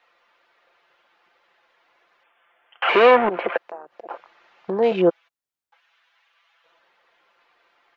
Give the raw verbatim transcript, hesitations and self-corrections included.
Фильм «Диктатор» на ютуб.